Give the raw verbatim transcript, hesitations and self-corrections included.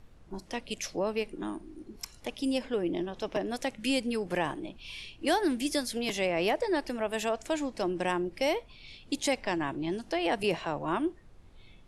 No taki człowiek, no taki niechlujny, no to powiem, no tak biednie ubrany. I on, widząc mnie, że ja jadę na tym rowerze, otworzył tą bramkę i czeka na mnie. No to ja wjechałam